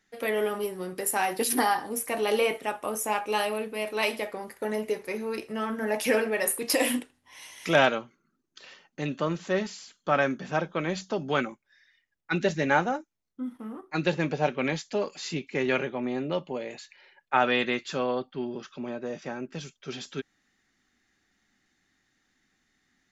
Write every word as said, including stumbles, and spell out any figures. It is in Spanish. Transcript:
pero lo mismo, empezaba yo a buscar la letra, pausarla, devolverla y ya como que con el tiempo dijo, "Uy, no, no la quiero volver a escuchar". Claro. Entonces, para empezar con esto, bueno, antes de nada, Ujú. antes de empezar con esto, sí que yo recomiendo, pues, haber hecho tus, como ya te decía antes, tus estudios